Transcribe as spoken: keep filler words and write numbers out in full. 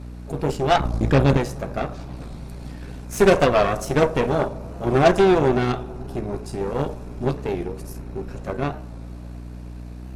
今年はいかがでしたか？姿が違っても同じような気持ちを持っている方が